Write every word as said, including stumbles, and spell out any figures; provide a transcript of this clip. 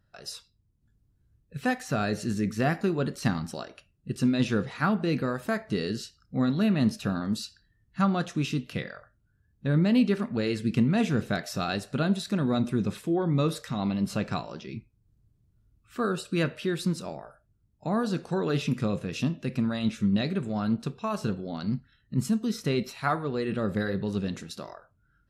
Effect size is exactly what it sounds like. It's a measure of how big our effect is, or in layman's terms, how much we should care. There are many different ways we can measure effect size, but I'm just going to run through the four most common in psychology. First, we have Pearson's R. R is a correlation coefficient that can range from negative one to positive one, and simply states how related our variables of interest are.